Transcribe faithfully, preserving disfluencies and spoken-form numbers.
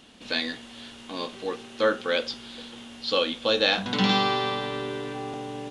finger on the fourth, third frets. So you play that.